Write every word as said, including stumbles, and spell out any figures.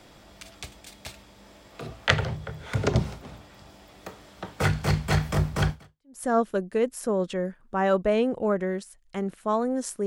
Himself a good soldier by obeying orders and falling asleep